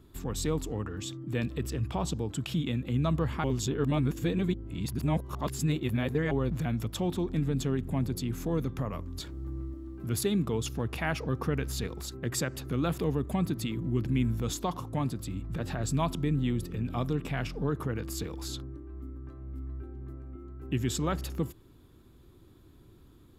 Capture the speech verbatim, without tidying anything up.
for sales orders, then it's impossible to key in a number house or month is not more than the total inventory quantity for the product. The same goes for cash or credit sales, except the leftover quantity would mean the stock quantity that has not been used in other cash or credit sales. If you select the